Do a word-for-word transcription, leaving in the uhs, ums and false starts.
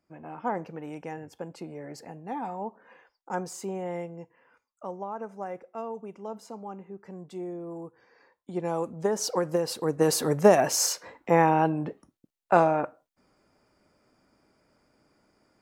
in a hiring committee again, it's been two years. And now I'm seeing a lot of like, oh, we'd love someone who can do, you know, this or this or this or this. And uh,